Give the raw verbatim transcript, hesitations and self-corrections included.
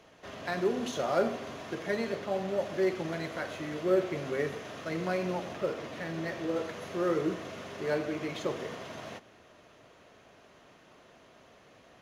And also, depending upon what vehicle manufacturer you're working with, they may not put the C A N network through the O B D socket.